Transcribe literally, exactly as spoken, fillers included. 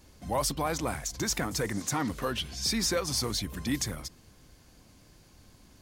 While supplies last. Discount taken at time of purchase. See sales associate for details.